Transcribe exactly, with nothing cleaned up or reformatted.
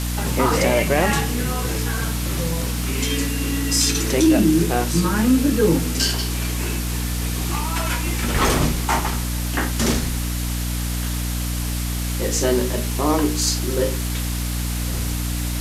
Okay, just turn it round. Take that fast. Mind the door. It's an advanced lift.